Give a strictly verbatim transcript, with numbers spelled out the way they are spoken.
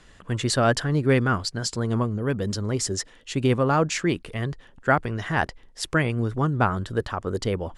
When she saw a tiny gray mouse nestling among the ribbons and laces, she gave a loud shriek and, dropping the hat, sprang with one bound to the top of the table.